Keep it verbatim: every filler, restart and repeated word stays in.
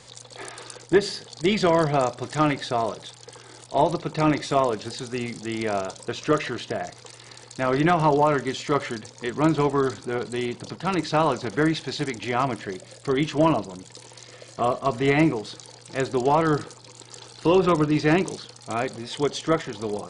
This, these are uh, platonic solids. All the platonic solids, this is the, the, uh, the structure stack. Now, you know how water gets structured. It runs over, the, the, the platonic solids have very specific geometry for each one of them, uh, of the angles. As the water flows over these angles, all right, this is what structures the water.